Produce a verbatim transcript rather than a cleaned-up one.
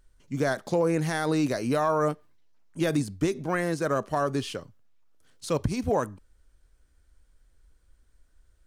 You got Chloe and Halle, you got Yara. You have these big brands that are a part of this show. So people are